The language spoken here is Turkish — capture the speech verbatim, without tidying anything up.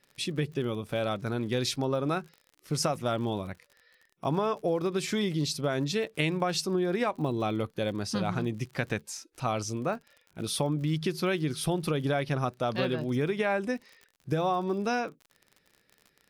bir şey beklemiyordum Ferrari'den. Hani yarışmalarına fırsat verme olarak. Ama orada da şu ilginçti bence. En baştan uyarı yapmalılar Leclerc'e mesela. Hı hı. Hani dikkat et tarzında. Hani son bir iki tura girdik. Son tura girerken hatta böyle evet. bir uyarı geldi. Devamında